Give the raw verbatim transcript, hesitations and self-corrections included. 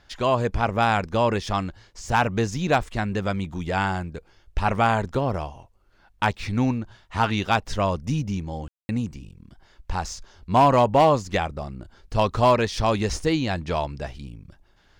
گاه پروردگارشان سر به زیر افکنده و میگویند پروردگارا اکنون حقیقت را دیدیم و شنیدیم، پس ما را بازگردان تا کار شایسته ای انجام دهیم.